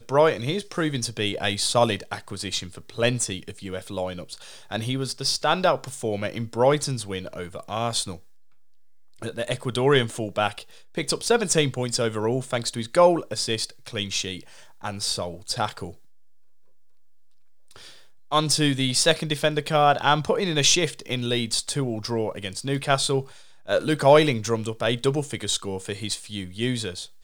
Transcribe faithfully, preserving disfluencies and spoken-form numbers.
Brighton, he is proving to be a solid acquisition for plenty of U F lineups, and he was the standout performer in Brighton's win over Arsenal. The Ecuadorian fullback picked up seventeen points overall thanks to his goal, assist, clean sheet and sole tackle. Onto the second defender card, and putting in a shift in Leeds' two-all draw against Newcastle, uh, Luke Ayling drummed up a double-figure score for his few users.